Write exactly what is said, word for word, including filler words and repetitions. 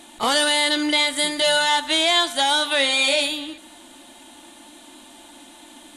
Only when I'm dancing do I feel so free.